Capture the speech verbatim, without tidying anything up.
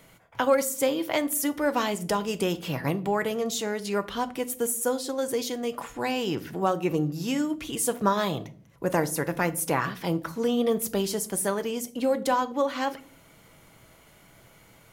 Our safe and supervised doggy daycare and boarding ensures your pup gets the socialization they crave while giving you peace of mind. With our certified staff and clean and spacious facilities, your dog will have